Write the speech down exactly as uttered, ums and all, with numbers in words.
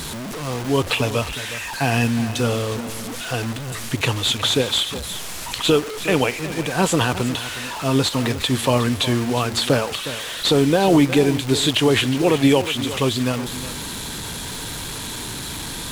uh, work clever and uh, and become a success. So anyway, it, it hasn't happened. Uh, let's not get too far into why it's failed. So now we get into the situation. What are the options of closing down?